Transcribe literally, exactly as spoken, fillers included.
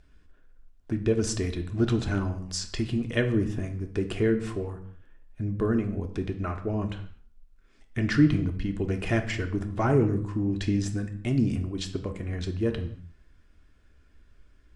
They devastated little towns, taking everything that they cared for and burning what they did not want, and treating the people they captured with viler cruelties than any in which the buccaneers had yet been.